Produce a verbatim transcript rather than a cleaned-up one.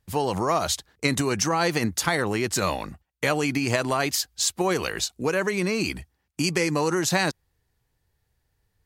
full of rust, into a drive entirely its own. L E D headlights, spoilers, whatever you need. eBay Motors has